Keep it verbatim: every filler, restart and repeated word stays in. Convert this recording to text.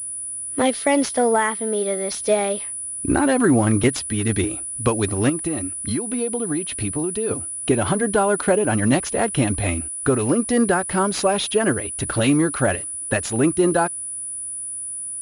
My friends still laugh at me to this day. Not everyone gets B two B, but with LinkedIn, you'll be able to reach people who do. Get a one hundred dollars credit on your next ad campaign. Go to linkedin dot com slash generate to claim your credit. That's linkedin dot com.